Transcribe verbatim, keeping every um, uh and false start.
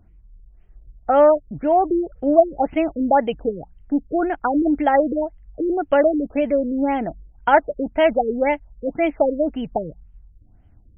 जो भी उ'आं असें उं'दा दिक्खेआ कि कुन अनएम्पलायड ऐ, कुन पढ़े लिखे दे निं हैन। अस उत्थै जाइयै असें सर्वे कीता